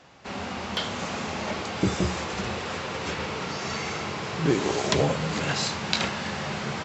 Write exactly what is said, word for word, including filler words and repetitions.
Big old water mess.